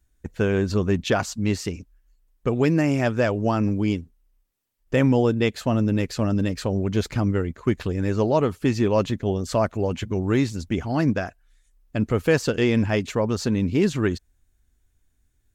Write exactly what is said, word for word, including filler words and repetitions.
thirds or they're just missing. But when they have that one win, then will the next one and the next one and the next one will just come very quickly. And there's a lot of physiological and psychological reasons behind that. And Professor Ian H. Robertson, in his research,